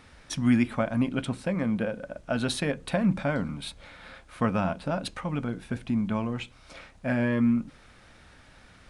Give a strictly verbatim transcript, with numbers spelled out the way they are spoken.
It's really quite a neat little thing, and uh, as I say, at ten pounds for that, that's probably about fifteen dollars. Um,